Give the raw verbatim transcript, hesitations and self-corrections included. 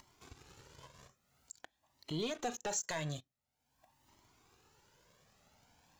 Лето в Тоскане.